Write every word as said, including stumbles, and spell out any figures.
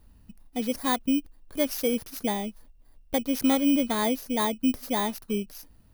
As it happened, could have saved his life, but this modern device lagged into last week's.